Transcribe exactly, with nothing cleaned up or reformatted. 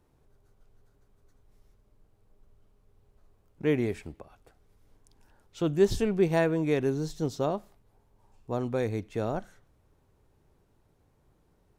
radiation path. So, this will be having a resistance of one by H R